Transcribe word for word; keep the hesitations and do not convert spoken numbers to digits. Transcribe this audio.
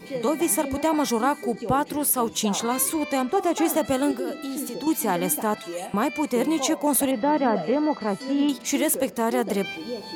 Dovii s-ar putea majora cu patru sau cinci la sută. Toate acestea pe lângă instituții ale statului mai puternice, consolidarea democrației și respectarea drepturilor.